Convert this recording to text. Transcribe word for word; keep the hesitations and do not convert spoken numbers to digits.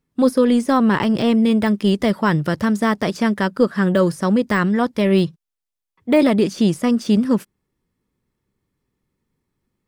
Một số lý do mà anh em nên đăng ký tài khoản và tham gia tại trang cá cược hàng đầu sáu mươi tám Lottery. Đây là địa chỉ xanh chín hợp